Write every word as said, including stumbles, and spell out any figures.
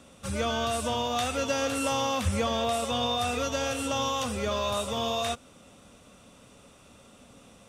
يا أبا عبد الله يا أبا عبد الله يا أبا